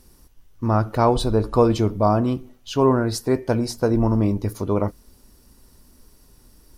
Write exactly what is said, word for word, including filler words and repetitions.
Ma a causa del Codice Urbani solo una ristretta lista di monumenti è fotografata.